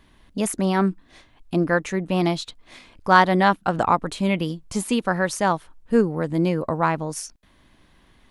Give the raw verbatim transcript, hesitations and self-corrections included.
"Yes, ma'am," and Gertrude vanished, glad enough of the opportunity to see for herself who were the new arrivals.